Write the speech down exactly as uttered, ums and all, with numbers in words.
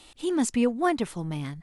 He must be a wonderful man.